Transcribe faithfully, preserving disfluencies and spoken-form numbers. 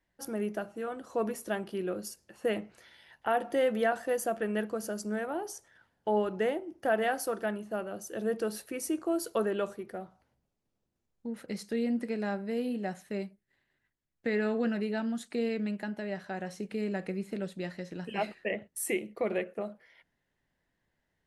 meditación, hobbies tranquilos. C. Arte, viajes, aprender cosas nuevas. O D. Tareas organizadas, retos físicos o de lógica. Uf, estoy entre la B y la C. Pero bueno, digamos que me encanta viajar, así que la que dice los viajes, la C. La C, sí, correcto.